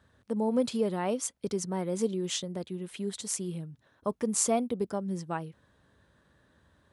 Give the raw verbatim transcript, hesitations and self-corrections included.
The moment he arrives, it is my resolution that you refuse to see him or consent to become his wife.